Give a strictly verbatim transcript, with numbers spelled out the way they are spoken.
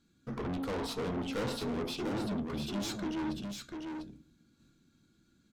проникал своим участием во все истины политической жизни.